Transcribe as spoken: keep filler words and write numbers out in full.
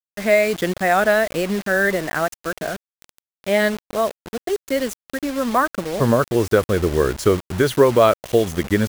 Jorge, Jun Toyota, Aiden Hurd, and Alex Berta. And, well, what they did is pretty remarkable. Remarkable is definitely the word. So this robot holds the Guinness